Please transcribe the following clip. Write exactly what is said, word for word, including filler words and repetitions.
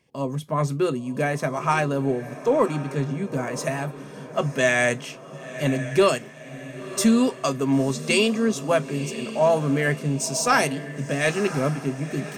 of responsibility. You guys have a high level of authority because you guys have a badge and a gun. Two of the most dangerous weapons in all of American society, the badge and the gun, because you could